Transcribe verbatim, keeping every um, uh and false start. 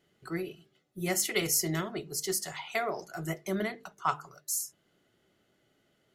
agree. Yesterday's tsunami was just a herald of the imminent apocalypse.